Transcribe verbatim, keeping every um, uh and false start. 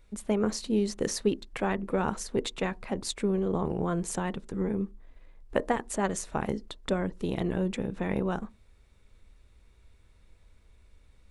They must use the sweet dried grass which Jack had strewn along one side of the room, but that satisfied Dorothy and Audra very well.